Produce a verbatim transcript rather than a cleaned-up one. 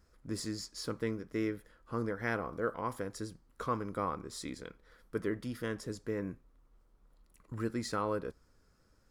This is something that they've hung their hat on. Their offense has come and gone this season, but their defense has been really solid.